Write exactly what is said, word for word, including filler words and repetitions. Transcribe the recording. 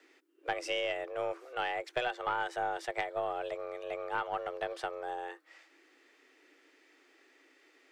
man kan sige, at nu, når jeg ikke spiller så meget, så, så kan jeg gå og lægge, lægge en arm rundt om dem, som, øh,